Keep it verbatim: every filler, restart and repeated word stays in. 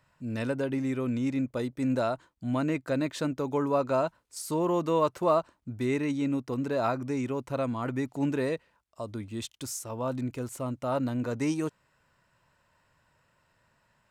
ನೆಲದಡಿಲಿರೋ ನೀರಿನ್ ಪೈಪಿಂದ ಮನೆಗ್ ಕನೆಕ್ಷನ್ ತಗೊಳ್ವಾಗ ಸೋರೋದೋ ಅಥ್ವಾ ಬೇರೆ ಏನೂ ತೊಂದ್ರೆ ಆಗ್ದೇ ಇರೋ ಥರ ಮಾಡ್ಬೇಕೂಂದ್ರೆ ಅದು ಎಷ್ಟ್ ಸವಾಲಿನ್ ಕೆಲ್ಸ ಅಂತ ನಂಗದೇ ಯೋಚ್ನೆ..